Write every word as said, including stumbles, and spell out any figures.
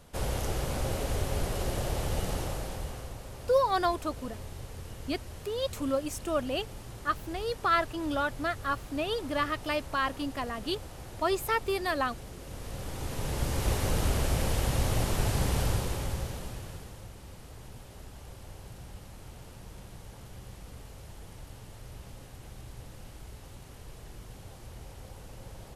कस्तो अनौठो कुरा! यति ठुलो स्टोरले आफ्नै पार्किङ लटमा आफ्नै ग्राहकलाई पार्किङका लागि पैसा तिर्न लाऊ।